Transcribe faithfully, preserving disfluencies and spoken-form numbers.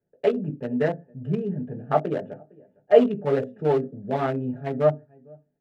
ꯑꯩꯒꯤ ꯄꯦꯟꯗ ꯘꯤ ꯍꯟꯊꯅ ꯍꯥꯞꯄ ꯌꯥꯗ꯭ꯔꯥ? ꯑꯩꯒꯤ ꯀꯣꯂꯦꯁꯇ꯭ꯔꯣꯜ ꯋꯥꯡꯉꯤ ꯍꯥꯏꯕ